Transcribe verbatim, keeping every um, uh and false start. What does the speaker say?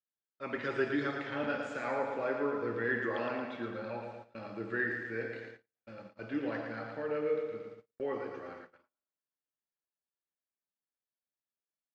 uh, because they do have kind of that sour flavor. They're very drying to your mouth. Uh, they're very thick. Uh, I do like that part of it, but boy, they dry.